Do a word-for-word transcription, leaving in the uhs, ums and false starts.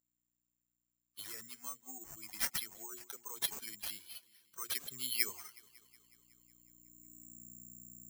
Я не могу вывести войско против людей, против нее.